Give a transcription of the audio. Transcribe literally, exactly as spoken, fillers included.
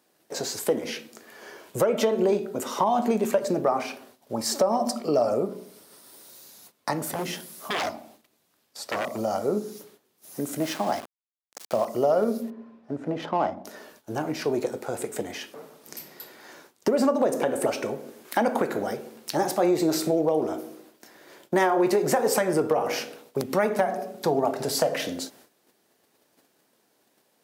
This is the finish. Very gently, with hardly deflecting the brush, we start low and finish high. Start low and finish high. Start low and finish high. And that will ensure we get the perfect finish. There is another way to paint a flush door, and a quicker way, and that's by using a small roller. Now, we do exactly the same as a brush. We break that door up into sections.